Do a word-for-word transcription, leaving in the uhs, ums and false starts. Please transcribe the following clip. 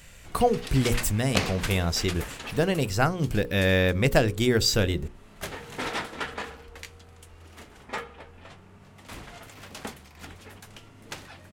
complètement incompréhensible. Je donne un exemple, euh, Metal Gear Solid.